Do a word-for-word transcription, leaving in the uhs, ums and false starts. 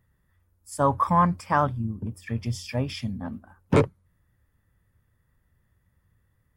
So can't tell you its registration number.